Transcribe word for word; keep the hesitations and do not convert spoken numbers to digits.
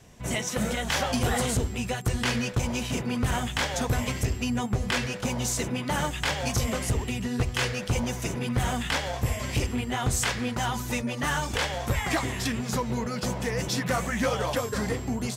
Tension get jumping. 소리가 들리니 can you hear me now? 저관객들이 너무 위리 can you sit me now? 이 진동 소리를 느끼니 can you feel me now? Hit me now, sit me now, feel me now. 값진 선물을 줄게 지갑을 열어. 그래 우리